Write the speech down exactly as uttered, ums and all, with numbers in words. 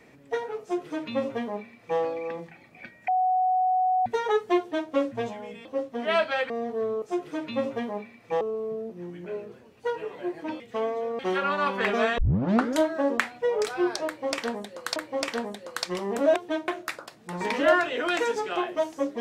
Yeah, baby. Get on up here, man. Security, who is this guy?